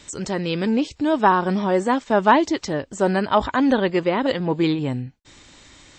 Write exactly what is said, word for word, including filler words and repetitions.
Das Unternehmen nicht nur Warenhäuser verwaltete, sondern auch andere Gewerbeimmobilien.